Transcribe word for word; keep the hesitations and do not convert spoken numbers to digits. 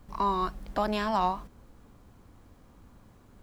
อ๋อตัวเนี้ยเหรอ